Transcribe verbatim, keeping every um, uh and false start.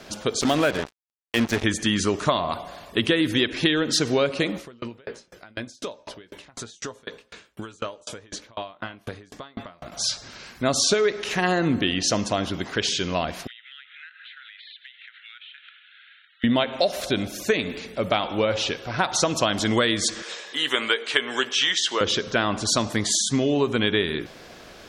put some unleaded into his diesel car. It gave the appearance of working for a little bit and then stopped, with catastrophic results for his car and for his bank balance. Now, so it can be sometimes with the Christian life. We might often think about worship, perhaps sometimes in ways even that can reduce worship down to something smaller than it is.